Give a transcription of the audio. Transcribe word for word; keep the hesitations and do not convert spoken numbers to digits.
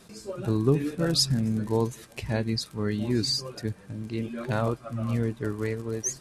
The loafers and golf caddies were used to hanging out near the railways.